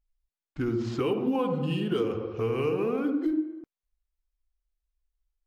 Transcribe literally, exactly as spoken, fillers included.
Does someone need a hug?